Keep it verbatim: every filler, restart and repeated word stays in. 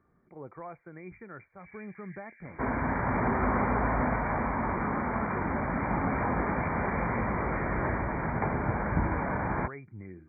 People across the nation are suffering from back pain. Great news.